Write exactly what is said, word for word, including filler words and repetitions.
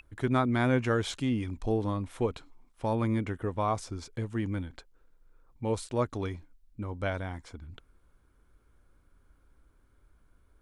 We could not manage our ski and pulled on foot, falling into crevasses every minute. Most luckily, no bad accident.